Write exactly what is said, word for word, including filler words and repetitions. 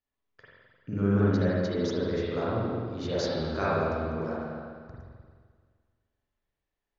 No he menjat gens de peix blau i ja se m'acaba la temporada.